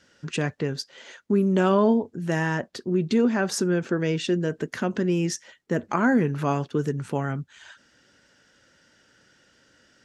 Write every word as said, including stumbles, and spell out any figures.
objectives. We know that we do have some information that the companies that are involved with Inforum